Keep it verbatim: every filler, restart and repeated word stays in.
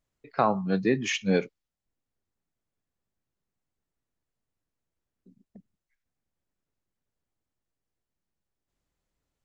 kalmıyor diye düşünüyorum.